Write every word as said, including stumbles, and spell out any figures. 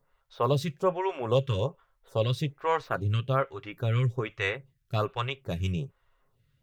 চলচ্চিত্ৰবোৰো মূলতঃ চলচ্চিত্ৰৰ স্বাধীনতাৰ অধিকাৰৰ সৈতে কাল্পনিক কাহিনী।